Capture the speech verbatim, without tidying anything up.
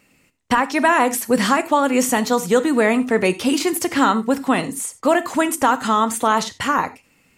Pack your bags with high-quality essentials you'll be wearing for vacations to come with Quince. Go to quince.com slash pack